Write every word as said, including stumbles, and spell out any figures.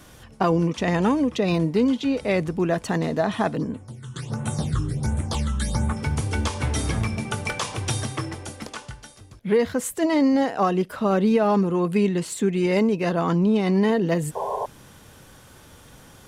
او نوچایانا نوچاین دنجی اد بولتانه دا هبن. ریخستن آلیکاریا مرووی لسوریه نگرانین لز